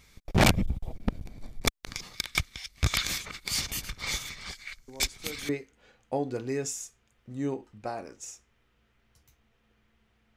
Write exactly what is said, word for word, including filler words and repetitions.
What's going to be on the list? New Balance.